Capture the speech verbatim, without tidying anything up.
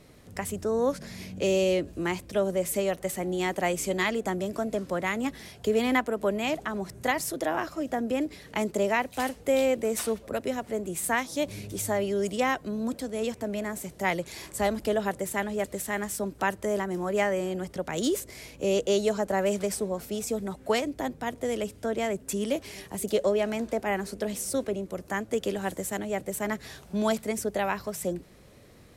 Casi todos eh, maestros de sello, artesanía tradicional y también contemporánea, que vienen a proponer, a mostrar su trabajo y también a entregar parte de sus propios aprendizajes y sabiduría, muchos de ellos también ancestrales. Sabemos que los artesanos y artesanas son parte de la memoria de nuestro país, eh, ellos a través de sus oficios nos cuentan parte de la historia de Chile, así que obviamente para nosotros es súper importante que los artesanos y artesanas muestren su trabajo, se